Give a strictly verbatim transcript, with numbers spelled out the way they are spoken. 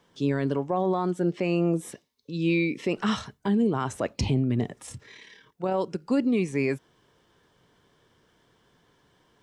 your own little roll-ons and things, you think, oh, it only lasts like ten minutes. Well, the good news is